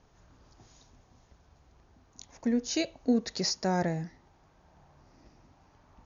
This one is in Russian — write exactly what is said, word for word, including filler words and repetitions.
включи утки старые